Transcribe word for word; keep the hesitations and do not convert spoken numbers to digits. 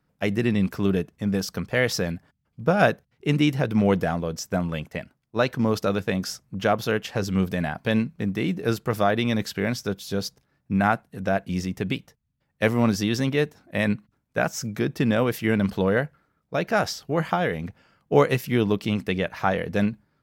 I didn't include it in this comparison, but Indeed had more downloads than LinkedIn. Like most other things, job search has moved in-app, and Indeed is providing an experience that's just not that easy to beat. Everyone is using it, and that's good to know if you're an employer like us, we're hiring, or if you're looking to get hired. And